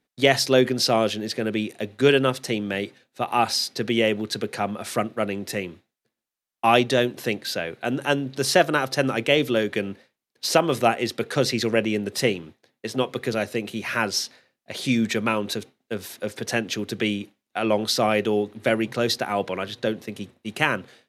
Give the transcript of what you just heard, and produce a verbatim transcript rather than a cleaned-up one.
yes, Logan Sargent is going to be a good enough teammate for us to be able to become a front-running team. I don't think so. And and the seven out of ten that I gave Logan, some of that is because he's already in the team. It's not because I think he has a huge amount of, of, of potential to be alongside or very close to Albon. I just don't think he, he can.